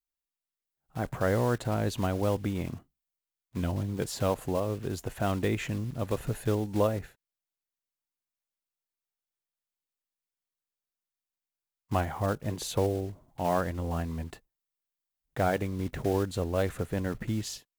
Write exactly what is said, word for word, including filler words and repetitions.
I prioritize my well-being, knowing that self-love is the foundation of a fulfilled life. My heart and soul are in alignment, guiding me towards a life of inner peace